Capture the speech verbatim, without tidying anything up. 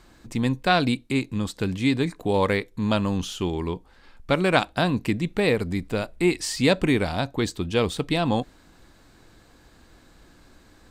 Sentimentali e nostalgie del cuore, ma non solo. Parlerà anche di perdita e si aprirà, questo già lo sappiamo,